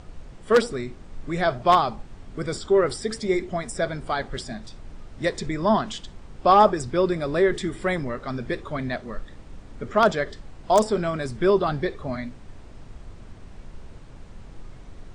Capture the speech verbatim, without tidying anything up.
Firstly, we have Bob with a score of sixty-eight point seven five percent. Yet to be launched, Bob is building a Layer two framework on the Bitcoin network. The project, also known as Build on Bitcoin,